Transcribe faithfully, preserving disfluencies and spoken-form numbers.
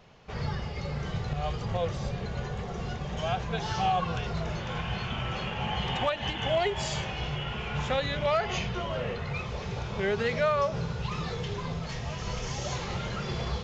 That was close. Last bit calmly. twenty points. Shall you watch? There they go.